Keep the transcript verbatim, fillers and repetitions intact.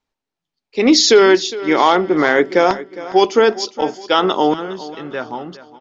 Can you search The Armed America: Portraits of Gun Owners in Their Homes?